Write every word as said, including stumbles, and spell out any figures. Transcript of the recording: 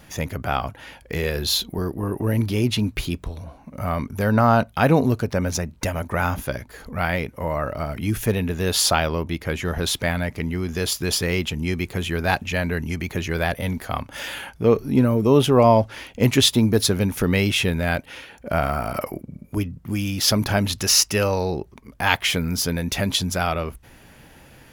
think about is we're we're, we're engaging people. Um, they're not. I don't look at them as a demographic, right? Or uh, you fit into this silo because you're Hispanic, and you this this age, and you because you're that gender, and you because you're that income. Though, you know, those are all interesting bits of information that uh, we we sometimes distill actions and intentions out of.